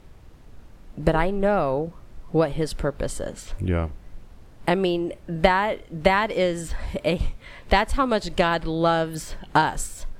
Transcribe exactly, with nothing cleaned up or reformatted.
but I know what his purpose is. Yeah. I mean, that that is a that's how much God loves us.